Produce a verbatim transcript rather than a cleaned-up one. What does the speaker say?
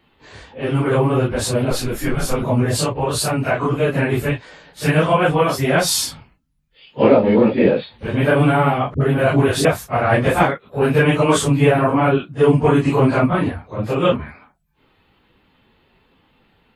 el número uno del P S O E en las elecciones al Congreso por Santa Cruz de Tenerife. Señor Gómez, buenos días. Hola, muy buenos días. Permítame una primera curiosidad. Para empezar, cuénteme cómo es un día normal de un político en campaña. ¿Cuánto duermen?